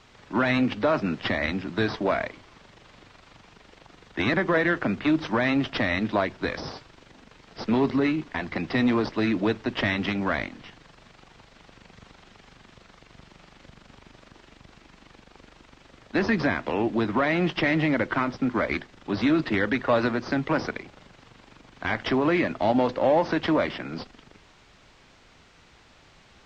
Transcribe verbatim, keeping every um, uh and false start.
Range doesn't change this way. The integrator computes range change like this, smoothly and continuously with the changing range. This example, with range changing at a constant rate, was used here because of its simplicity. Actually, in almost all situations,